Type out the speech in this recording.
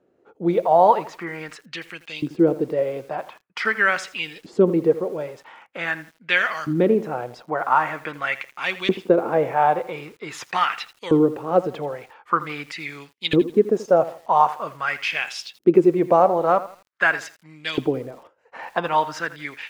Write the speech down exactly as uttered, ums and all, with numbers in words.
We all experience different things throughout the day that trigger us in so many different ways. And there are many times where I have been like, I wish that I had a, a spot or a repository for me to, you know, get this stuff off of my chest. Because if you bottle it up, that is no bueno. And then all of a sudden you